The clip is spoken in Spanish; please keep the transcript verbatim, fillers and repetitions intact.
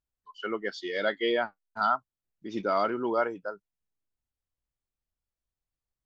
Entonces lo que hacía era que ajá, visitaba varios lugares y tal.